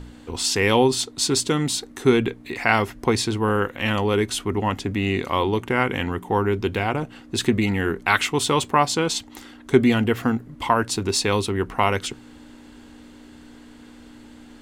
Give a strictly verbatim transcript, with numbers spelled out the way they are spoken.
Sales systems could have places where analytics would want to be uh, looked at and recorded the data. This could be in your actual sales process, could be on different parts of the sales of your products.